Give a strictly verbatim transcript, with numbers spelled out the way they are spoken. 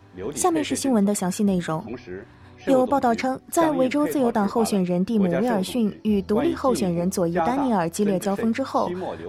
下面是新闻的详细内容。有报道称，在维州自由党候选人蒂姆·威尔逊与独立候选人佐伊·丹尼尔激烈交锋之后，